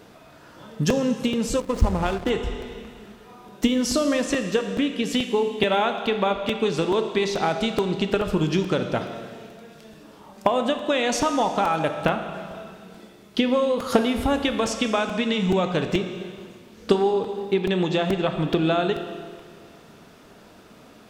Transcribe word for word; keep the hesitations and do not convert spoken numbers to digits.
जो उन तीन सौ को संभालते थे। तीन सौ में से जब भी किसी को किरात के बाब की कोई ज़रूरत पेश आती तो उनकी तरफ रुजू करता, और जब कोई ऐसा मौका आ लगता कि वो खलीफा के बस की बात भी नहीं हुआ करती तो वो इब्ने मुजाहिद रहमतुल्लाह अलैह